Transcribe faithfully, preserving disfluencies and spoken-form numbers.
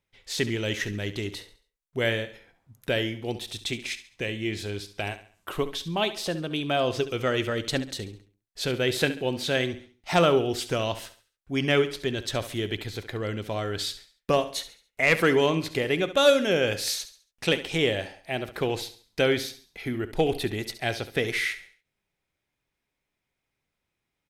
simulation they did, where they wanted to teach their users that crooks might send them emails that were very, very tempting. So they sent one saying, "Hello all staff, we know it's been a tough year because of coronavirus, but everyone's getting a bonus. Click here." And of course, those who reported it as a phish